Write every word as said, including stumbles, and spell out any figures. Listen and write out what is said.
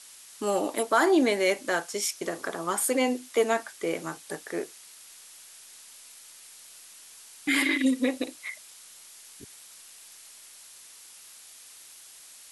もうやっぱアニメで得た知識だから忘れてなくて、全く。